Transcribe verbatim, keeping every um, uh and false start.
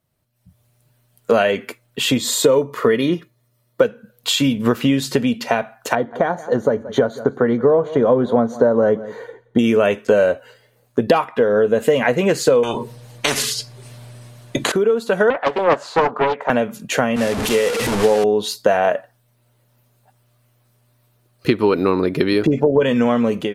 like she's so pretty, but she refused to be tap typecast as like just the pretty girl. She always wants to like be like the the doctor or the thing. I think it's so it's kudos to her. I think that's so great, kind of trying to get roles that people wouldn't normally give you. People wouldn't normally give